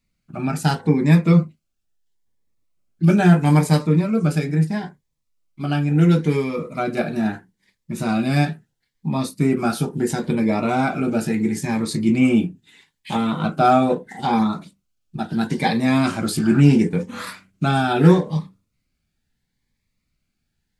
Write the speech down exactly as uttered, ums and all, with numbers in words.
Nomor satunya tuh, benar, nomor satunya lu bahasa Inggrisnya menangin dulu tuh rajanya. Misalnya mesti masuk di satu negara, lu bahasa Inggrisnya harus segini. Ah, atau ah, matematikanya harus segini gitu. Nah, lu